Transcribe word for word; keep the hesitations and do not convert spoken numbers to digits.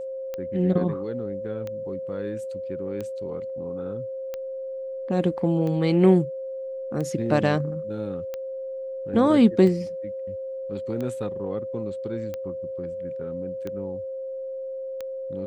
De que llegan y No, bueno, venga, voy para esto, quiero esto, al- no, nada. claro, como un menú, así Sí, para... no, nada. No hay No, nada y que nos pues indique. Nos pueden hasta robar con los precios porque pues literalmente no, no